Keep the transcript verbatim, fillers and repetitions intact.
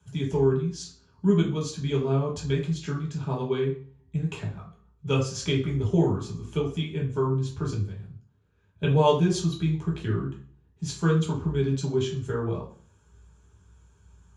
the authorities, Reuben was to be allowed to make his journey to Holloway in a cab, thus escaping the horrors of the filthy and verminous prison van. And while this was being procured, his friends were permitted to wish him farewell.